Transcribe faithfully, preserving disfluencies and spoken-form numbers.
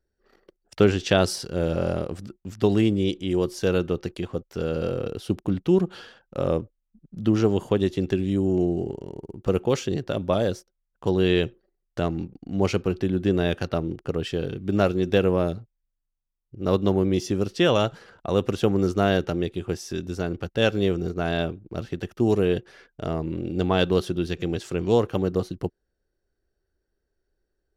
В той же час в, в долині і от серед от таких от субкультур дуже виходять інтерв'ю перекошені, та, biased, коли там може прийти людина, яка там, коротше, бінарні дерева на одному місці вертіла, але при цьому не знає там якихось дизайн-патернів, не знає архітектури, ем, не має досвіду з якимись фреймворками досить